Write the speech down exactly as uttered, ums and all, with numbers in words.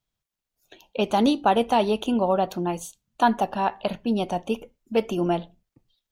Eta ni pareta haiekin gogoratu naiz, tantaka erpinetatik, beti umel.